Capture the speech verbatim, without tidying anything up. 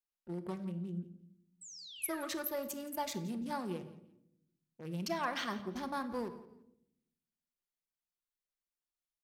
波光粼粼。四五十岁精在水面跳跃，我沿着洱海湖畔漫步。